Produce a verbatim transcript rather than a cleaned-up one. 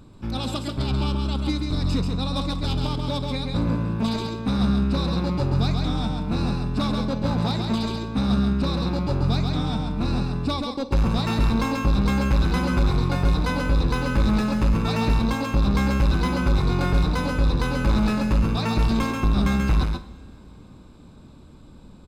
Ela só quer tapar pra pivete, ela não quer tapar qualquer um. Vai, ah, joga o bumbum, vai, ah, ah, joga o bumbum, vai, ah, joga o bumbum, vai, ah, ah, joga o bumbum, vai.